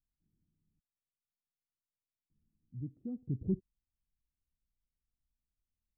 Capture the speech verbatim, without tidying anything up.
Des kiosques pro